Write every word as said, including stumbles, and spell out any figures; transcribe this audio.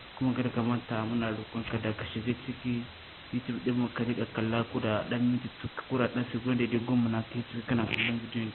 kuma kada ka manta muna roƙonka da ka shiga ciki YouTube din mu ka riƙa kalla ko da ɗan minti ko da ɗan seconde da goma na kai kana kallon bidiyon